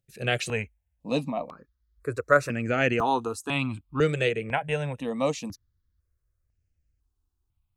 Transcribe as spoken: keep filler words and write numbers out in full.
and actually live my life. Because depression, anxiety, all of those things, ruminating, not dealing with your emotions,